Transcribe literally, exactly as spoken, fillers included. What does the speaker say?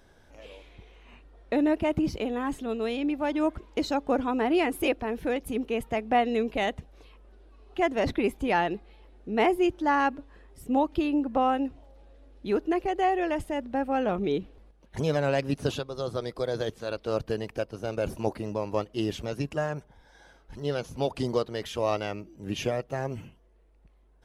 Önöket is, én László Noémi vagyok, és akkor, ha már ilyen szépen fölcímkéztek bennünket, kedves Krisztián, mezitláb, smokingban, jut neked erről eszedbe valami? Nyilván a legviccesebb az az, amikor ez egyszerre történik, tehát az ember smokingban van és mezitláb. Nyilván smokingot még soha nem viseltem.